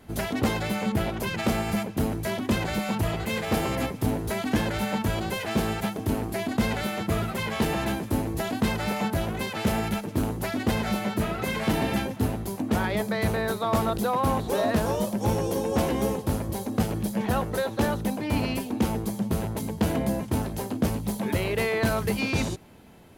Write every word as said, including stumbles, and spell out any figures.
Crying babies on the doorstep, helpless as can be, lady of the evening.